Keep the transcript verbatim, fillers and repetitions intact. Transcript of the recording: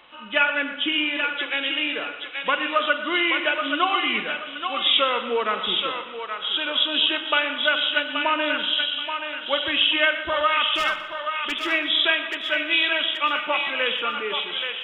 guaranteed to any leader, but it was agreed that no leader would serve more than two terms. Citizenship by investment monies would be shared pro rata between sanctity and leaders on a population basis.